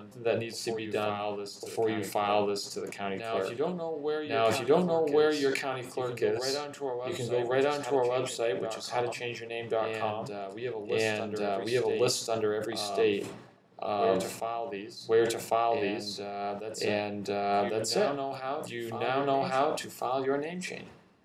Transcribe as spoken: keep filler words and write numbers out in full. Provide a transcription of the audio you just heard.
that needs to be done before you file this to the county clerk. Now, if you don't know where your, now, if you don't know where your county clerk is, you can go right onto our website, which is how to change your name dot com, and uh, we have a list and, under uh, we have a list under every state um, where to file these. Where to file and, these, uh, that's and uh, that's it. You now know how to file your name change.